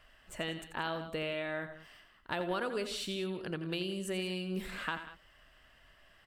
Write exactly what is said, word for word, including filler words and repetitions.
content out there. I want to wish you an amazing, happy